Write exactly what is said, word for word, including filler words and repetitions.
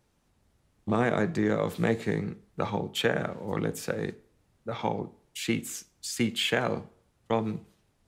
My idea of making the whole chair, or let's say the whole sheets seat shell from